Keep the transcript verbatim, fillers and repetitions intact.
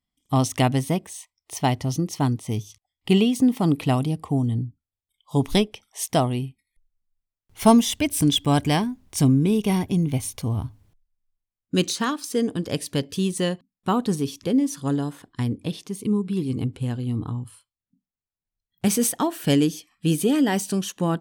Ausgabe sechs, zweitausendzwanzig. Gelesen von Claudia Kohnen. Rubrik Story. Vom Spitzensportler zum Mega-Investor. Mit Scharfsinn und Expertise baute sich Dennis Roloff ein echtes Immobilienimperium auf. Es ist auffällig, wie sehr Leistungssport